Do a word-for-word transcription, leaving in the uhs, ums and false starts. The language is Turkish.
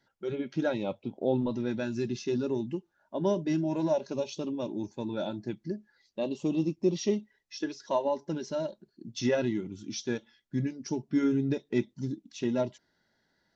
Böyle bir plan yaptık. Olmadı ve benzeri şeyler oldu. Ama benim oralı arkadaşlarım var, Urfalı ve Antepli. Yani söyledikleri şey, işte biz kahvaltıda mesela ciğer yiyoruz. İşte günün çok bir öğününde etli şeyler